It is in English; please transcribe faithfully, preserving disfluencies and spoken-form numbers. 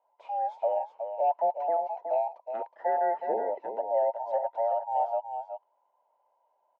Tuesdays, April twentieth at the New Conservatory.